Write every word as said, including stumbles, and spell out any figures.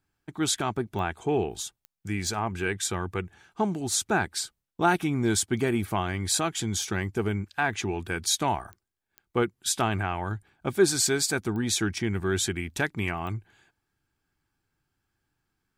microscopic black holes. These objects are but humble specks, lacking the spaghettifying suction strength of an actual dead star. But Steinhauer, a physicist at the research university Technion,